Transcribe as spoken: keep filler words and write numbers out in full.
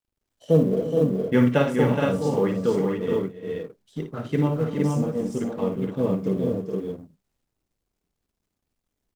本を読みたく読みたく置いといて、暇が暇なする代わりに本を読む。